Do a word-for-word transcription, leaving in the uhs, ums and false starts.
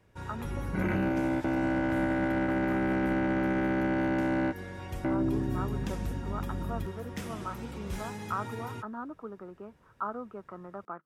ಹಾಗೂ ನಾವು ಚರ್ಚಿಸುವ ಅಥವಾ ವಿವರಿಸುವ ಮಾಹಿತಿಯಿಂದ ಆಗುವ ಅನಾನುಕೂಲಗಳಿಗೆ ಆರೋಗ್ಯ ಕನ್ನಡ ಪಾಠ